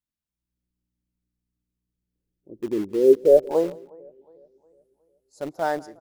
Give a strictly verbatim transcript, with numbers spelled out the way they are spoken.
Once again, very carefully. Sometimes